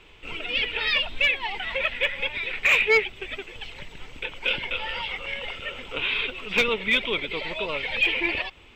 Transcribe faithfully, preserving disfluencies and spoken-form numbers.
В Ютубе только выкладывай.